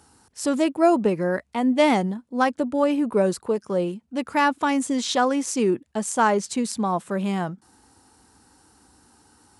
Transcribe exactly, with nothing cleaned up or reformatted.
So they grow bigger, and then, like the boy who grows quickly, the crab finds his shelly suit a size too small for him.